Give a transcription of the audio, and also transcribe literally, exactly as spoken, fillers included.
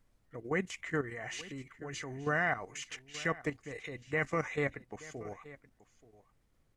Lowen's curiosity was aroused, something that had never happened before.